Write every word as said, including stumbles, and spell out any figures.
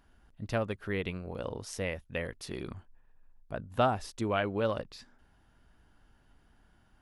until the creating will saith thereto, but thus do I will it.